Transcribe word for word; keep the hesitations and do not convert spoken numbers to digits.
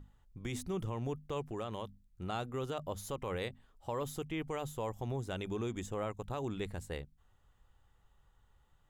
বিষ্ণুধৰ্মোত্তৰ পুৰাণত নাগ ৰজা অশ্বতৰে সৰস্বতীৰ পৰা স্বৰসমূহ জানিবলৈ বিচৰাৰ কথা উল্লেখ আছে।